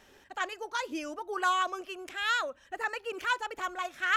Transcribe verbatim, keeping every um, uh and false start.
ตอนนี้กูก็หิวเพราะกูรอมึงกินข้าวแล้วถ้าไม่กินข้าวจะไปทำอะไรคะ